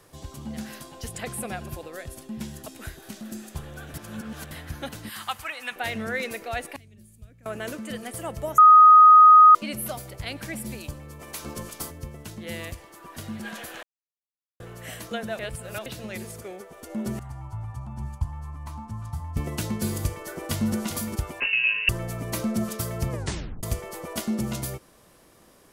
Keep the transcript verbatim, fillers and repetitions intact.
Yeah, just take some out before the rest. I put, I put it in the Bain Marie and the guys came in at Smoko and they looked at it and they said, oh boss, it is soft and crispy. Yeah. Learned that yes, an option leader school.